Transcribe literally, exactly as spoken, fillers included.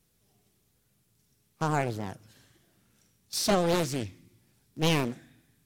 How hard is that? So easy. Man,